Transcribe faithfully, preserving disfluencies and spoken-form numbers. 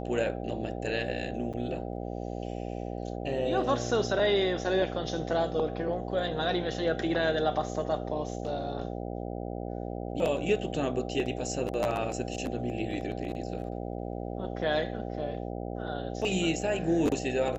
oppure non mettere nulla. E... Io forse userei, userei del concentrato, perché comunque magari invece di aprire della passata apposta. Io, io tutta una bottiglia di passata da settecento millilitri utilizzo. Ok, ok. Ah, poi sai gusti,